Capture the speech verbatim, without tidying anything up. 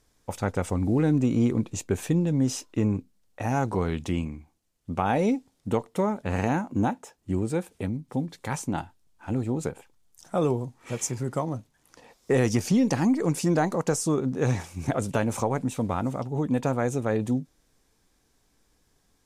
Auftragter von golem punkt de und ich befinde mich in Ergolding bei Doktor Renat Josef M. Gassner. Hallo Josef. Hallo, herzlich willkommen. Äh, ja, vielen Dank und vielen Dank auch, dass du, äh, also deine Frau hat mich vom Bahnhof abgeholt, netterweise, weil du